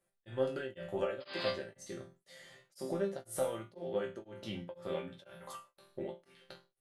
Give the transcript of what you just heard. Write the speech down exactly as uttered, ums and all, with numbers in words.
エムアンドエー に憧れたって感じじゃないですけど、そこで携わると割と大きいインパクトがあるんじゃないのかなと思っていると